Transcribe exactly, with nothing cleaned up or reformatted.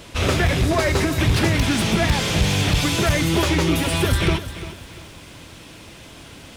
Make way, cause the king is back. With things moving through your system.